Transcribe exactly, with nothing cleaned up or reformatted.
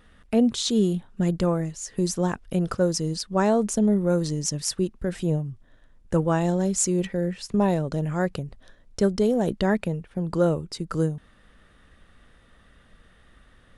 And she, my Doris, whose lap encloses wild summer roses of sweet perfume, the while I sued her, smiled and hearkened, till daylight darkened from glow to gloom.